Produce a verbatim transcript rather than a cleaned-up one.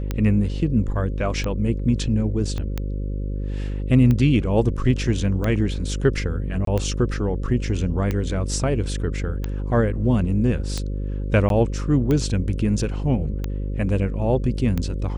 and in the hidden part thou shalt make me to know wisdom. And indeed, all the preachers and writers in Scripture, and all scriptural preachers and writers outside of Scripture, are at one in this, that all true wisdom begins at home, and that it all begins at the